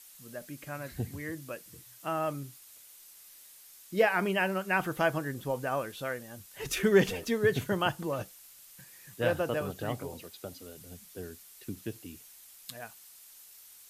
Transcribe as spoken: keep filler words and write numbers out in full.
Would that be kind of weird? But um, yeah, I mean, I don't know. Not for five hundred twelve dollars. Sorry, man. Too rich, too rich for my blood. Yeah, I thought, I thought that was pretty cool. Ones were expensive. I think they're two fifty. Yeah.